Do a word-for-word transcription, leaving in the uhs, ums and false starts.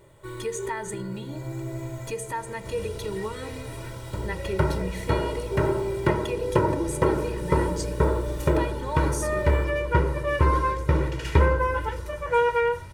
que estás em mim, que estás naquele que eu amo, naquele que me fere, naquele que busca a verdade. Pai nosso,